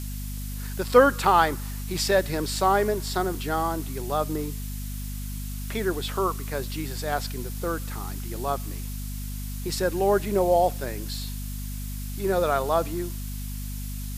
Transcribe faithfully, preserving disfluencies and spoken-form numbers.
The third time he said to him, Simon, son of John, do you love me? Peter was hurt because Jesus asked him the third time, do you love me? He said, Lord, you know all things. You know that I love you.